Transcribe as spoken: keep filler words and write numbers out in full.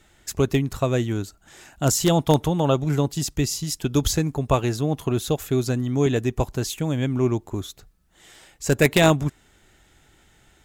exploiter une travailleuse. Ainsi entend-on dans la bouche d'antispécistes d'obscènes comparaisons entre le sort fait aux animaux et la déportation et même l'Holocauste. S'attaquer à un boucher